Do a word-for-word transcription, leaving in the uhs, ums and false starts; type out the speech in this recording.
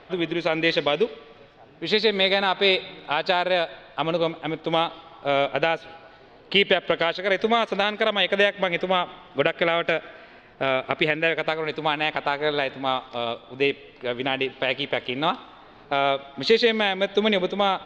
විදුලි සංදේශ බදු විශේෂයෙන් මේ ගැන අපේ ආචාර්ය අමනුගම ඇමතුමා අදහස් කීපයක් ප්‍රකාශ කරා. එතුමා සඳහන් කරා මම එක දෙයක් මම එතුමා ගොඩක් වෙලාවට අපි හැන්දෑවේ කතා කරන එතුමා නෑ කතා කරලා එතුමා උදේ විනාඩි පැය කීපයක් ඉන්නවා. විශේෂයෙන්ම ඇමතුමනි ඔබතුමා